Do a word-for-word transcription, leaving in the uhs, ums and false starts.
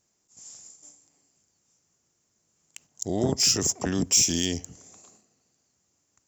лучше включи